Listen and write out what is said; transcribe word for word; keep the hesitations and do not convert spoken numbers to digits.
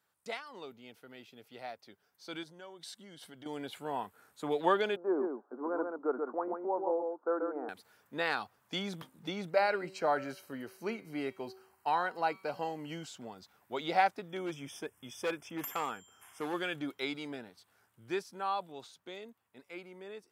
download the information if you had to. So there's no excuse for doing this wrong. So what we're going to do is we're going to go to twenty-four volts, thirty amps. Now, these, these battery chargers for your fleet vehicles aren't like the home use ones. What you have to do is you set, you set it to your time. So we're going to do eighty minutes. This knob will spin in eighty minutes.